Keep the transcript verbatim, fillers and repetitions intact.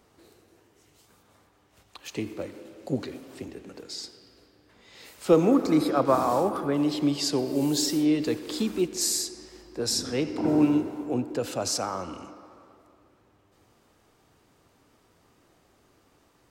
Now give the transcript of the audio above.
Steht bei Google, findet man das. Vermutlich aber auch, wenn ich mich so umsehe, der Kiebitz, das Rebhuhn und der Fasan.